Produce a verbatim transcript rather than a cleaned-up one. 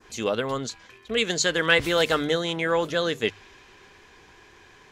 two other ones. Somebody even said there might be like a million-year-old jellyfish.